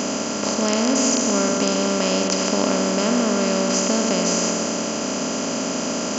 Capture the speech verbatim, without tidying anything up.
Plans were being made for a memorial service.